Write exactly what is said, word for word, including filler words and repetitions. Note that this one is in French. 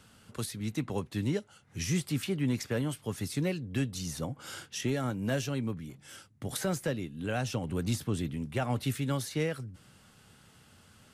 Possibilité pour obtenir, justifier d'une expérience professionnelle de dix ans chez un agent immobilier. Pour s'installer, l'agent doit disposer d'une garantie financière,